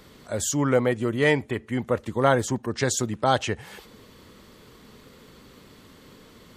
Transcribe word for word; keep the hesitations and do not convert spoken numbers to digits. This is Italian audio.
eh, sul Medio Oriente, più in particolare sul processo di pace